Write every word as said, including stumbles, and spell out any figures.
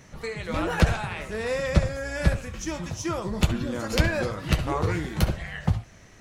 Телю, отдай! Э, ты чё, ты чё? Бля, да, хоры.